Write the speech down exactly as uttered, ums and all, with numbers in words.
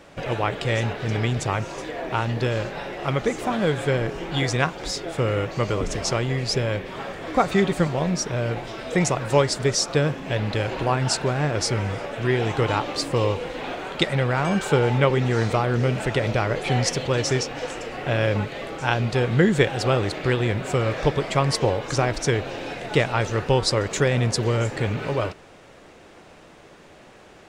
a white cane in the meantime, and uh, I'm a big fan of uh, using apps for mobility, so I use uh, quite a few different ones. Uh, things like Voice Vista and uh, Blind Square are some really good apps for getting around, for knowing your environment, for getting directions to places. Um, and uh, Move It as well is brilliant for public transport, because I have to get either a bus or a train into work, and oh well,